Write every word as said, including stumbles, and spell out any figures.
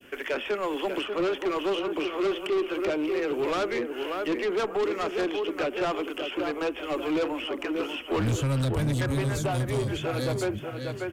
διαδικασία να δοθούν προσφορές και να δώσουν προσφορές και οι τρικαλινοί εργολάβοι, γιατί δεν μπορεί να θέλει τον Κατσάβα και τον Σουλημέτση να δουλεύουν στο κέντρο της πόλης. Με πενήντα δύο και σαράντα πέντε.